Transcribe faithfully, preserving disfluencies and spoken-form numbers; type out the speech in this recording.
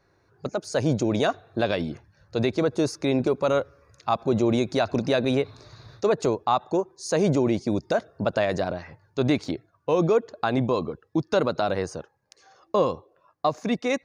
मतलब सही जोड़ियाँ लगाइए। तो देखिए बच्चों, स्क्रीन के ऊपर आपको जोड़ियों की आकृति आ गई है। तो बच्चों आपको सही जोड़ी की उत्तर बताया जा रहा है। तो देखिए, अगट आणि बगट उत्तर बता रहे सर। अ अफ्रीकेत